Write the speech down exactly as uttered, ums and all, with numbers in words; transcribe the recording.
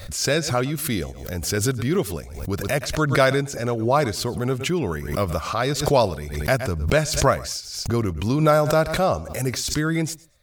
Says how you feel and says it beautifully with expert guidance and a wide assortment of jewelry of the highest quality at the best price. Go to Blue Nile dot com and experience